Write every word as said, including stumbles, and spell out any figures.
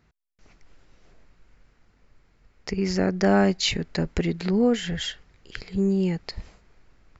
ты задачу то предложишь или нет